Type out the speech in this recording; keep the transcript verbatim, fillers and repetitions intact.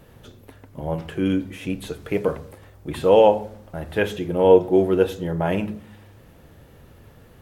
on two sheets of paper. We saw, I trust you can all go over this in your mind,